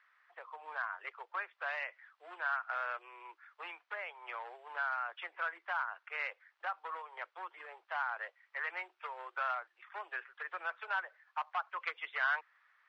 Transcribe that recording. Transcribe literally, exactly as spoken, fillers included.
comunale. Ecco, questo è una, um, un impegno, una centralità che da Bologna può diventare elemento da diffondere sul territorio nazionale, a patto che ci sia anche